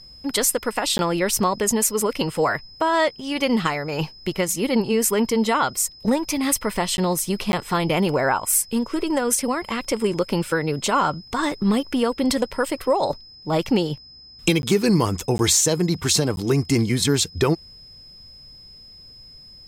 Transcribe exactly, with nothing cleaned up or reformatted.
Just the professional your small business was looking for. But you didn't hire me because you didn't use LinkedIn Jobs. LinkedIn has professionals you can't find anywhere else, including those who aren't actively looking for a new job, but might be open to the perfect role, like me. In a given month, over seventy percent of LinkedIn users don't.